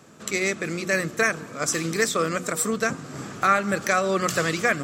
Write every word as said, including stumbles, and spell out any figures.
que permitan entrar, hacer ingreso de nuestra fruta al mercado norteamericano.